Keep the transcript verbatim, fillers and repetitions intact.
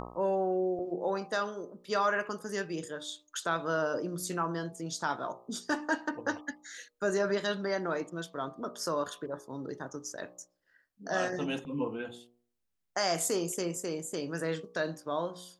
Ou, ou então o pior era quando fazia birras, porque estava emocionalmente instável. Fazia birras de meia-noite, mas pronto, uma pessoa respira fundo e está tudo certo. Ah, uh, também só uma vez. É, sim, sim, sim, sim, mas é esgotante, bolas.